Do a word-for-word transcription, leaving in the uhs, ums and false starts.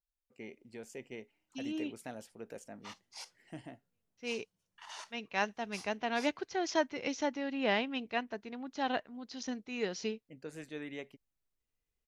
que yo sé que a ti te Sí, gustan las frutas también. sí, me encanta, me encanta. No había escuchado esa, te- esa teoría, ¿eh? Me encanta, tiene mucha, ra- mucho sentido, sí. Entonces yo diría que